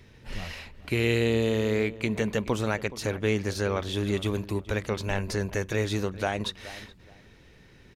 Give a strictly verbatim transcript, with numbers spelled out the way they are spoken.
que, que intentem posar aquest servei des de la regidoria de joventut perquè els nens entre tres i dotze anys